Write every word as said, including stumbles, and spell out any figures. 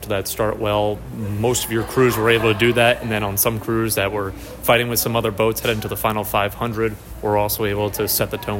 that start well. Most of your crews were able to do that, and then on some crews that were fighting with some other boats heading to the final five hundred, we're also able to set the tone